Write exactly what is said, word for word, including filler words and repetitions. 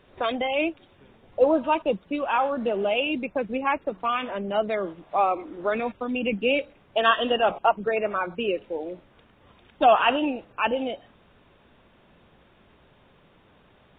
Sunday. It was like a two-hour delay because we had to find another um, rental for me to get, and I ended up upgrading my vehicle. So I didn't, I didn't.